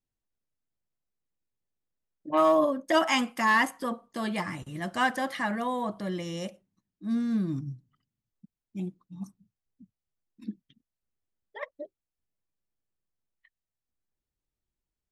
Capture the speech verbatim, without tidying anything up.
เจ้าเจ้าแองกัสตัวตัวใหญ่แล้วก็เจ้าทาโร่ตัวเล็กอืมแองกัส